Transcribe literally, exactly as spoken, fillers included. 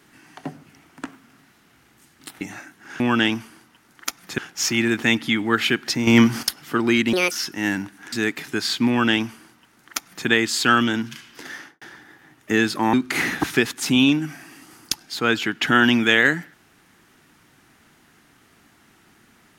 Morning. Seated. Thank you, worship team, for leading us in music this morning. Today's sermon is on Luke fifteen. So as you're turning there,